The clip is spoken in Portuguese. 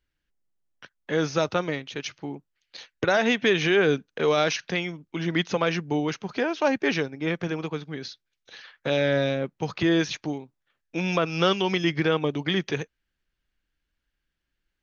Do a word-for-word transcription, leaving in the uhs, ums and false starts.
Exatamente. É tipo, pra R P G, eu acho que tem. Os limites são mais de boas, porque é só R P G, ninguém vai perder muita coisa com isso. É, porque, tipo, uma nanomiligrama do glitter